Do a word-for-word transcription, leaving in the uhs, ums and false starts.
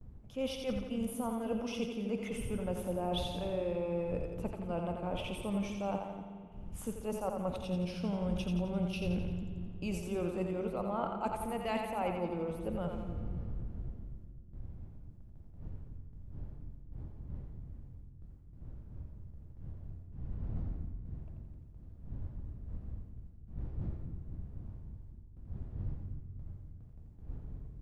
Keşke insanları bu şekilde küstürmeseler e, takımlarına karşı. Sonuçta stres atmak için, şunun için, bunun için izliyoruz, ediyoruz ama aksine dert sahibi oluyoruz, değil mi?